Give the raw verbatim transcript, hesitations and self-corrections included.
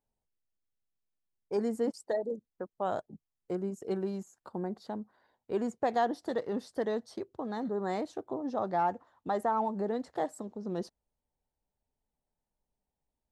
Eles estereotipa, eles, eles, como é que chama? Eles pegaram o estere- o estereotipo, né, do México, jogaram, mas há uma grande questão com os mexicanos.